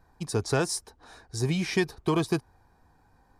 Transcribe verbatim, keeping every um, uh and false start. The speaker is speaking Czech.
více cest, zvýšit turistické